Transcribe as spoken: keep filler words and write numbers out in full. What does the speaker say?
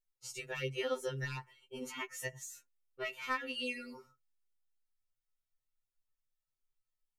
stupid ideals of that in Texas. Like, how do you...